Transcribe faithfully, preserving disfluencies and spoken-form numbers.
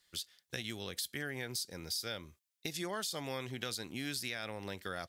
that you will experience in the sim. If you are someone who doesn't use the add-on linker app